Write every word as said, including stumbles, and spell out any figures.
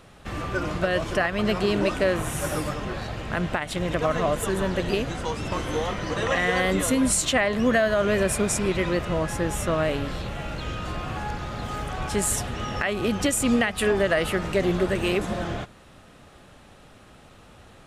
But I'm in the game because I'm passionate about horses in the game. And since childhood I was always associated with horses, so I just, I, it just seemed natural that I should get into the game.